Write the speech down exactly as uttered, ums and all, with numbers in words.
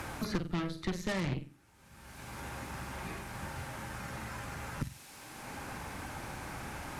Supposed to say.